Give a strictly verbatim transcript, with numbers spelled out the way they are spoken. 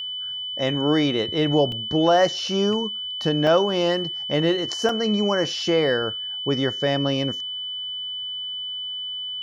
and read it. It will bless you to no end, and it, it's something you want to share with your family and friends.